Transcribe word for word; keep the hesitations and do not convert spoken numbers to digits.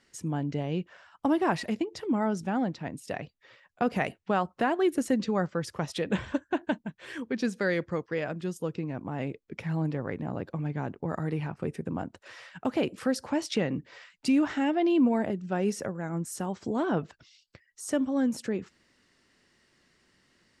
It's Monday. Oh my gosh, I think tomorrow's Valentine's Day. Okay, well, that leads us into our first question, which is very appropriate. I'm just looking at my calendar right now, like, oh my God, we're already halfway through the month. Okay, first question. Do you have any more advice around self-love? Simple and straightforward.